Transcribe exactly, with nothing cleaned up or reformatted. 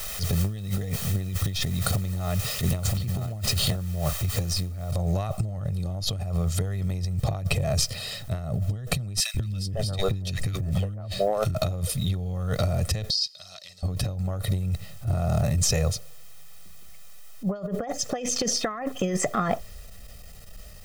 It's been really great. Really appreciate you coming on. Now, people want to hear more because you have a lot more, and you also have a very amazing podcast. Uh, where can we send our listeners to check out more of your uh, tips uh, in hotel marketing uh, and sales? Well, the best place to start is uh,